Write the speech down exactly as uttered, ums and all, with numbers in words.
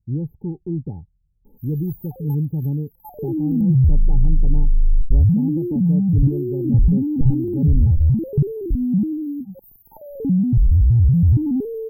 यसको उल्टा यदि सक्नुहुन्छ भने तपाईलाई सप्ताहन्तमा वा साँझपख किनमेल गर्न प्रोत्साहन गरिनुहोस्।